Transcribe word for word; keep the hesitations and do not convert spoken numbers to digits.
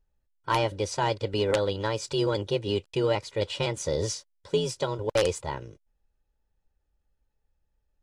I have decided to be really nice to you and give you two extra chances. Please don't waste them.